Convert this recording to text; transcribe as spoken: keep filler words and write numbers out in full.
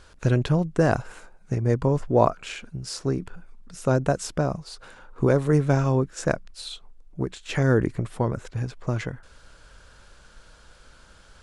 that until death they may both watch and sleep beside that spouse who every vow accepts, which charity conformeth to his pleasure.